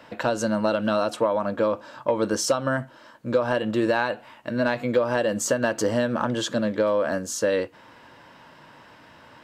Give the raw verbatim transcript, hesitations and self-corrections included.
my cousin and let him know that's where I want to go over the summer. And go ahead and do that, and then I can go ahead and send that to him. I'm just going to go and say